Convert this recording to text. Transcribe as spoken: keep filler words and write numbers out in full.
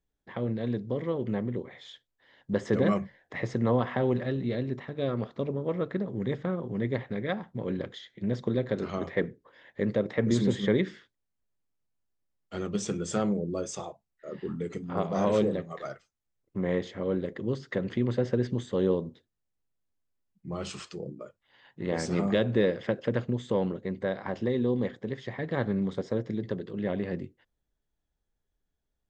نحاول نقلد بره وبنعمله وحش. بس ده تمام. تحس ان هو حاول قال يقلد حاجه محترمه بره كده ونفع ونجح نجاح ما اقولكش، الناس كلها كانت ها. بتحبه. انت بتحب اسمه يوسف شنو؟ الشريف؟ انا بس اللي سامع والله صعب اقول لك انه ه- بعرفه هقول ولا ما لك. بعرف. ماشي هقول لك، بص كان في مسلسل اسمه الصياد. ما شفته والله. بس يعني ها. بجد فات- فاتك نص عمرك، انت هتلاقي اللي هو ما يختلفش حاجه عن المسلسلات اللي انت بتقولي عليها دي.